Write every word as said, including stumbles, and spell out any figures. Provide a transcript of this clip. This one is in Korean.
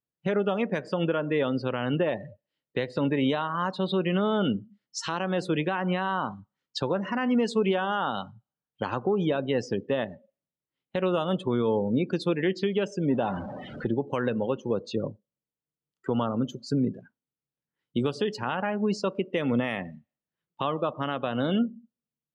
헤롯 왕이 백성들한테 연설하는데 백성들이 야, 저 소리는 사람의 소리가 아니야. 저건 하나님의 소리야. 라고 이야기했을 때 헤롯 왕은 조용히 그 소리를 즐겼습니다. 그리고 벌레 먹어 죽었죠. 교만하면 죽습니다. 이것을 잘 알고 있었기 때문에 바울과 바나바는